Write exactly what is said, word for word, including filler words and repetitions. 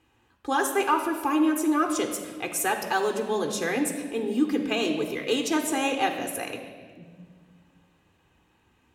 Plus, they offer financing options, accept eligible insurance, and you can pay with your H S A F S A.